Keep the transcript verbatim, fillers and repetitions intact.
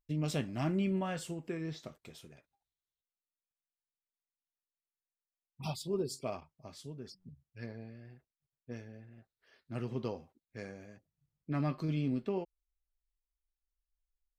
すいません、何人前想定でしたっけ、それ。あ、そうですか。あ、そうですね。へえ、へえ、なるほど。へえ。生クリームと